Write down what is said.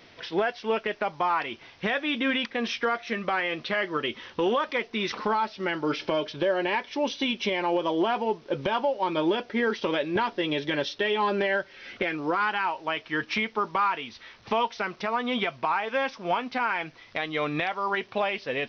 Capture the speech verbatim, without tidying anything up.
Let's look at the body. Heavy duty construction by Integrity. Look at these cross members, folks. They're an actual C-channel with a level bevel on the lip here so that nothing is going to stay on there and rot out like your cheaper bodies. Folks, I'm telling you, you buy this one time and you'll never replace it. It's